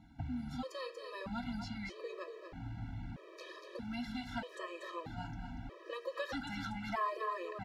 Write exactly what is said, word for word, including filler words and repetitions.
เข้าใจจังเลยว่าทั้งชีวิตกูแบบกูไม่เคยขัดใจเขาแล้วกูก็ขัดใจเขาไม่ได้ด้วย